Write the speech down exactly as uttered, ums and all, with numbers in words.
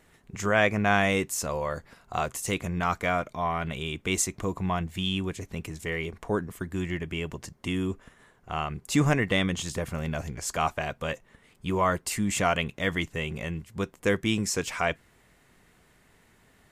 Dragonites, or uh, to take a knockout on a basic Pokemon V, which I think is very important for Goodra to be able to do. Um, two hundred damage is definitely nothing to scoff at, but you are two-shotting everything, and with there being such high